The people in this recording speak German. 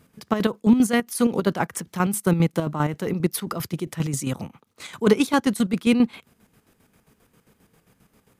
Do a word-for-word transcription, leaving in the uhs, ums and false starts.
bei der Umsetzung oder der Akzeptanz der Mitarbeiter in Bezug auf Digitalisierung. Oder ich hatte zu Beginn